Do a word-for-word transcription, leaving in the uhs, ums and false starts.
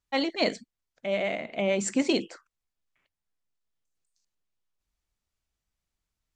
ali mesmo. É, é esquisito.